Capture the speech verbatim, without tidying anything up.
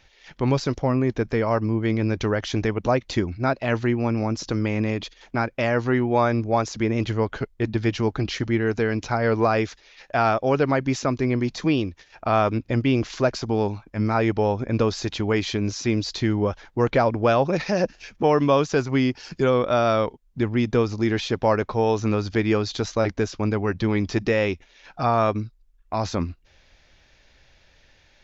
but most importantly, that they are moving in the direction they would like to. Not everyone wants to manage. Not everyone wants to be an individual individual contributor their entire life, uh, or there might be something in between. Um, and being flexible and malleable in those situations seems to uh, work out well for most, as we, you know, uh, read those leadership articles and those videos just like this one that we're doing today. Um, awesome.